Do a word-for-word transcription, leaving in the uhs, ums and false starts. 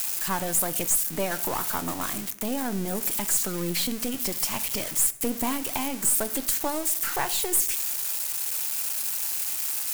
avocados like it's their guac on the line. They are milk expiration date detectives. They bag eggs like the twelve precious